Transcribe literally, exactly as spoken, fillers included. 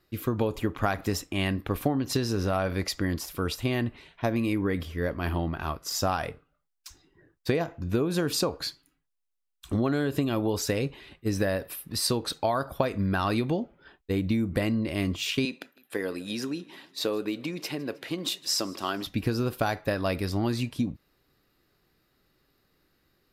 for both your practice and performances, as I've experienced firsthand having a rig here at my home outside. So yeah, those are silks. One other thing I will say is that silks are quite malleable. They do bend and shape fairly easily, so they do tend to pinch sometimes because of the fact that, like, as long as you keep